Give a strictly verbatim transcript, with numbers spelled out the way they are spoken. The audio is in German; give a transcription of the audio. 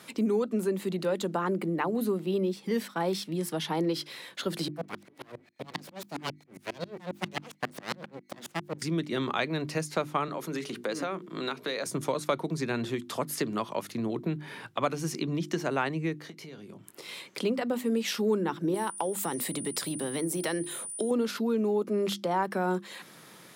Die Noten sind für die Deutsche Bahn genauso wenig hilfreich, wie es wahrscheinlich schriftlich... Sie mit Ihrem eigenen Testverfahren offensichtlich besser. Nach der ersten Vorauswahl gucken Sie dann natürlich trotzdem noch auf die Noten. Aber das ist eben nicht das alleinige Kriterium. Klingt aber für mich schon nach mehr Aufwand für die Betriebe, wenn sie dann ohne Schulnoten stärker...